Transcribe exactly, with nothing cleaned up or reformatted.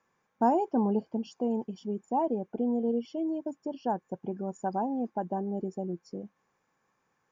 Поэтому Лихтенштейн и Швейцария приняли решение воздержаться при голосовании по данной резолюции.